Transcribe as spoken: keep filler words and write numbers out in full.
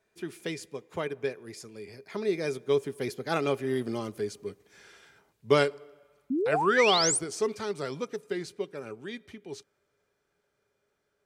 through Facebook quite a bit recently. How many of you guys go through Facebook? I don't know if you're even on Facebook. But I've realized that sometimes I look at Facebook and I read people's